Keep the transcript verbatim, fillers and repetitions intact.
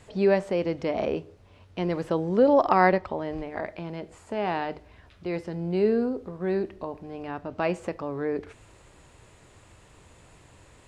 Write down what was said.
U S A Today, and there was a little article in there, and it said there's a new route opening up, a bicycle route